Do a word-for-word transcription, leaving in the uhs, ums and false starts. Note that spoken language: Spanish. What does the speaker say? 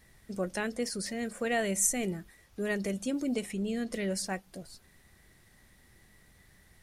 importantes suceden fuera de escena, durante el tiempo indefinido entre los actos.